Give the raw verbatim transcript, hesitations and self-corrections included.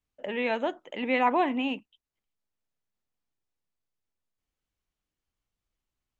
الرياضات اللي بيلعبوها هناك.